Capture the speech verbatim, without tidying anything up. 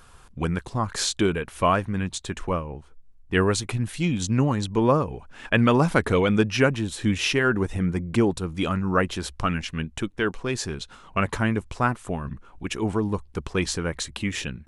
When the clock stood at five minutes to twelve, there was a confused noise below, and Malefico and the judges who shared with him the guilt of the unrighteous punishment took their places on a kind of platform which overlooked the place of execution.